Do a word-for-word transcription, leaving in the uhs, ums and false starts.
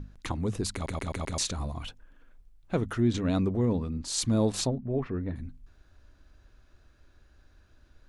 Come with us, go, go, go, go, go, Starlight. Have a cruise around the world and smell salt water again.